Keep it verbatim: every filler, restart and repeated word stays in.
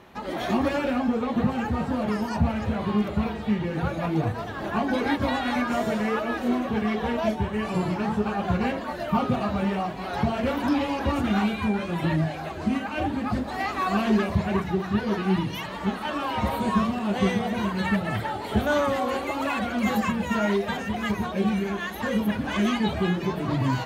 An bayar da hango za ku fara tasowa domin a fara kira kudu da farin ciki da yarda Allah. Hango duka wa'annan naka ne, ɗan uwanka ne, danginka ne, abokanan sana'arka ne, haka amarya. Ba dan kowa ba mai halitta wannan guri. Shi arzikin rayuwa ta arzikin kowane iri. In Allah ya baka jama'a to ka gama nasara. Kana wa Allah da an zai sai sai ka ji mutum ɗari ne, sai ga mutum ɗari ne su kai mutum ɗari ne.